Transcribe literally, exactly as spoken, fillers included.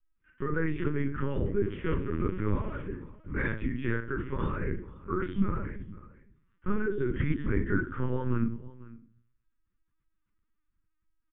For they shall be called the children of God. Matthew chapter five, verse nine. How does a peacemaker calm and